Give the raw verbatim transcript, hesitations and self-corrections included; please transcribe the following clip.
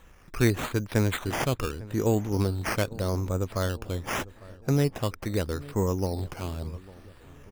priest had finished his supper, the old woman sat down by the fireplace, and they talked together for a long time.